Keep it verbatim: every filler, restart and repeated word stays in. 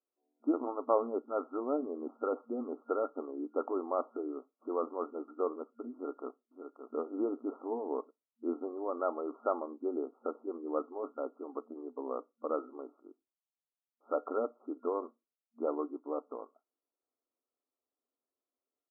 Тему наполнять нас желаниями, страстями, страхами и такой массой всевозможных вздорных призраков, что, верьте слову, из-за него нам и в самом деле совсем невозможно о чем бы то ни было поразмыслить. Сократ, Федон, диалоги Платона.